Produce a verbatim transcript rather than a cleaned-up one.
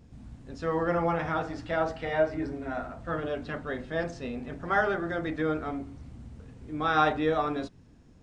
And so we're going to want to house these cows' calves using a permanent temporary fencing. And primarily we're going to be doing, um, my idea on this